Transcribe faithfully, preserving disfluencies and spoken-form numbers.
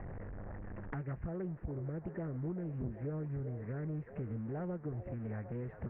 Agafar la informàtica amb una il·lusió i unes ganes que semblava conciliar aquest